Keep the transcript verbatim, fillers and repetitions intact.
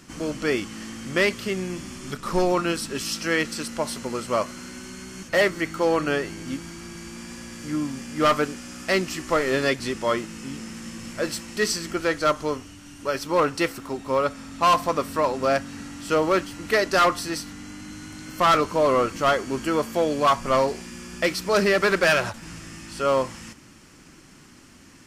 will be making the corners as straight as possible as well. Every corner you you you have an entry point and an exit point. It's, this is a good example of, well, it's more a difficult corner, half on the throttle there. So we'll get down to this final corner on the track, we'll do a full lap and I'll explain it a bit better. So